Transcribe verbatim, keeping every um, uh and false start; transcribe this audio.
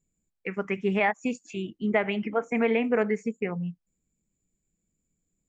Eu vou ter que reassistir. Ainda bem que você me lembrou desse filme.